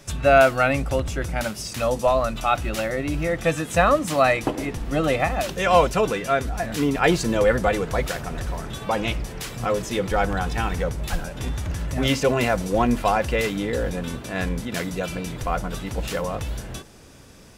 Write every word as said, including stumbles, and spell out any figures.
the running culture kind of snowball in popularity here? Because it sounds like it really has. Oh, totally. Um, I mean, I used to know everybody with bike rack on their car by name. I would see them driving around town and go, I know. Yeah. We used to only have one five K a year, and then, and you know, you'd have maybe five hundred people show up.